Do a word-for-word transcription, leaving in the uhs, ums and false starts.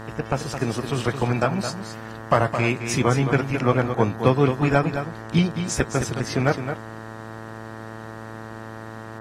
Este paso es que nosotros recomendamos para que si van a invertir lo hagan con todo el cuidado y sepan seleccionar